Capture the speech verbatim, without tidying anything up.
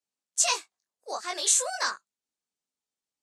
切，我还没输呢。